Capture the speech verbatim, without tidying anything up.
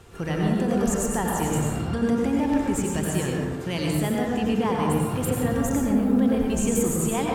Mejoramiento de los espacios donde tenga participación, realizando actividades que se traduzcan en un beneficio social